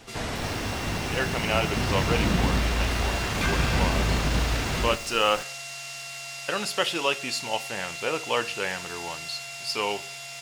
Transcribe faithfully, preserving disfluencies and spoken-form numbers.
Air coming out of it is already warm at four o'clock. But uh, I don't especially like these small fans. I like large diameter ones. So